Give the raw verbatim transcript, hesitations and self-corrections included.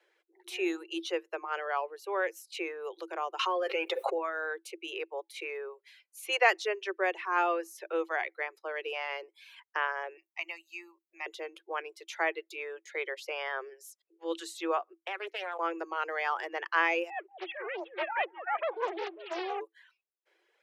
to each of the monorail resorts to look at all the holiday decor, to be able to see that gingerbread house over at Grand Floridian. Um, I know you mentioned wanting to try to do Trader Sam's. We'll just do everything along the monorail, and then I